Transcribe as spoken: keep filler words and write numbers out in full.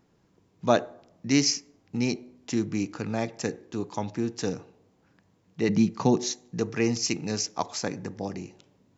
but these need to be connected to a computer that decodes the brain signals outside the body